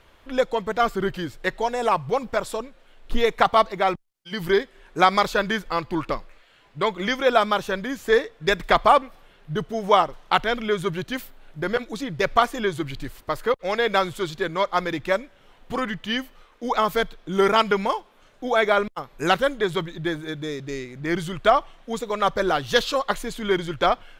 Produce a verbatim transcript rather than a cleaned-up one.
les compétences requises et qu'on ait la bonne personne qui est capable également de livrer la marchandise en tout le temps. Donc livrer la marchandise, c'est d'être capable de pouvoir atteindre les objectifs, de même aussi dépasser les objectifs. Parce qu'on est dans une société nord-américaine, productive, où en fait le rendement, ou également l'atteinte des, des, des, des, des résultats, ou ce qu'on appelle la gestion axée sur les résultats,